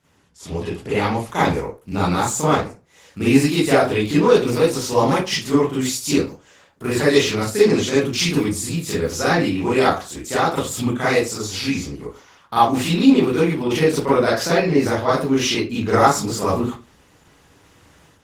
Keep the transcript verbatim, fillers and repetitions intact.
смотрит прямо в камеру, на нас с вами. На языке театра и кино это называется сломать четвертую стену. Происходящее на сцене начинает учитывать зрителя в зале и его реакцию. Театр смыкается с жизнью. А у Феллини в итоге получается парадоксальная и захватывающая игра смысловых